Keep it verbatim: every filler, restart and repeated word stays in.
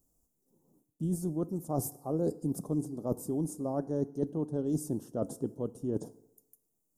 Diese wurden fast alle ins Konzentrationslager Ghetto Theresienstadt deportiert.